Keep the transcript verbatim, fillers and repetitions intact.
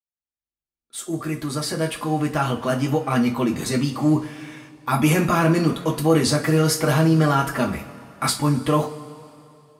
Z úkrytu za sedačkou vytáhl kladivo a několik hřebíků a během pár minut otvory zakryl strhanými látkami. Aspoň trochu.